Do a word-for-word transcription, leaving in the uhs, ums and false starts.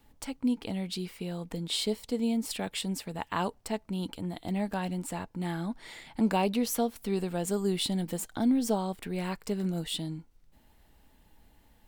technique energy field, then shift to the instructions for the out technique in the Inner Guidance app now and guide yourself through the resolution of this unresolved reactive emotion.